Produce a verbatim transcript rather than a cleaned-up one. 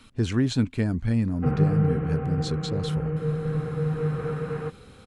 His recent campaign on the Danube had been successful.